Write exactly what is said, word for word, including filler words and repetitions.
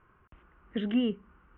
жги